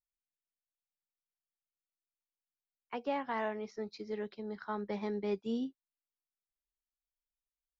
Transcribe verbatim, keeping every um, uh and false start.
اگر قرار نیست اون چیزی رو که میخوام بهم بدی